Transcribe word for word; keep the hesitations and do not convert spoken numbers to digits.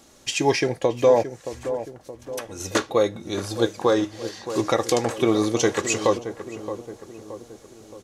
Mieściło się to do zwykłej, zwykłego kartonu, w którym zazwyczaj to przychodzi.